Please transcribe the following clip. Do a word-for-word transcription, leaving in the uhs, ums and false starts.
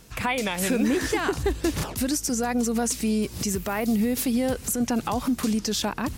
keiner hin. Für mich ja. Würdest du sagen, sowas wie diese beiden Höfe hier sind dann auch ein politischer Akt?